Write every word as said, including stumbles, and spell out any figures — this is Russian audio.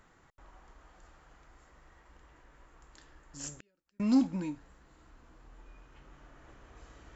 сбер ты нудный